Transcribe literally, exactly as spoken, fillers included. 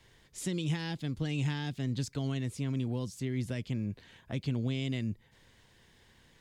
simming half and playing half and just going and see how many World Series I can I can win. And